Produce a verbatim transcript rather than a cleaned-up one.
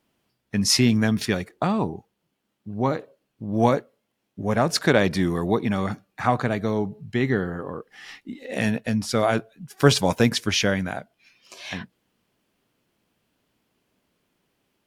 and seeing them feel like, oh, what, what, what else could I do? Or what, you know, how could I go bigger? Or, and, and so I, first of all, thanks for sharing that. And,